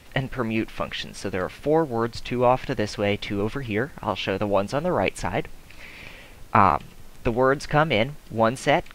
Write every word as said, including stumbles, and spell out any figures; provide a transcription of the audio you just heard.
and permute functions. So there are four words, two off to this way, two over here. I'll show the ones on the right side. Um, the words come in one set,